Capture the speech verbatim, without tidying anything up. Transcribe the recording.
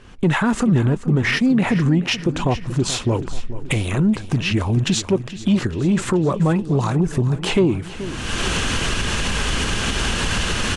In half a minute, the machine had reached the top of the slope, and the geologist looked eagerly for what might lie within the cave.